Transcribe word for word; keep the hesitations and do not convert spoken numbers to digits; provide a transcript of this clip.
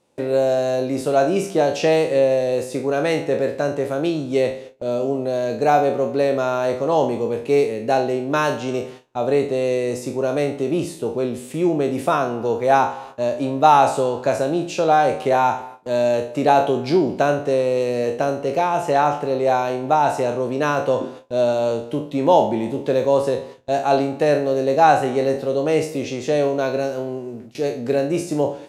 L'isola di Ischia c'è eh, sicuramente per tante famiglie eh, un grave problema economico, perché dalle immagini avrete sicuramente visto quel fiume di fango che ha eh, invaso Casamicciola e che ha eh, tirato giù tante, tante case, altre le ha invase, ha rovinato eh, tutti i mobili, tutte le cose eh, all'interno delle case, gli elettrodomestici. C'è un grandissimo